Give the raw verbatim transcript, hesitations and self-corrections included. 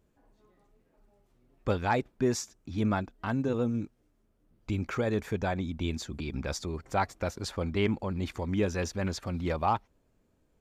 bereit bist, jemand anderem den Credit für deine Ideen zu geben, dass du sagst, das ist von dem und nicht von mir, selbst wenn es von dir war.